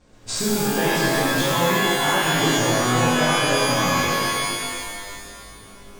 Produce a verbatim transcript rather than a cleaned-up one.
Soon